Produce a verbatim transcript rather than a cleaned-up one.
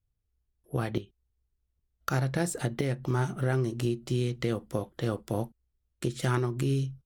Wadi. Karatas adek ma rangigi tye te opok te opok kicanogi